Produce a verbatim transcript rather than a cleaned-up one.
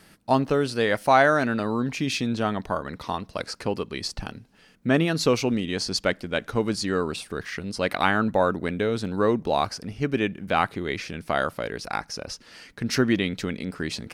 On Thursday, a fire in an Urumqi Xinjiang apartment complex killed at least ten. Many on social media suspected that COVID zero restrictions, like iron-barred windows and roadblocks, inhibited evacuation and firefighters' access, contributing to an increase in